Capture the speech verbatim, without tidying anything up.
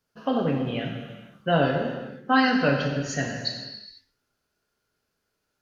the following year, though by a vote of the Senate.